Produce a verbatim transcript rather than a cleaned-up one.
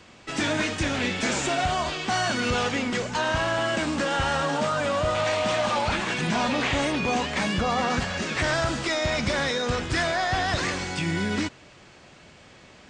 Do it, do it, do so I'm loving you 아름다워요 너무 행복한 것 함께 가요